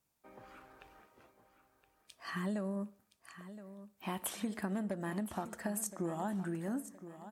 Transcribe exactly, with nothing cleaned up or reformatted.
Hallo, hallo, herzlich willkommen bei meinem Podcast Raw and Real.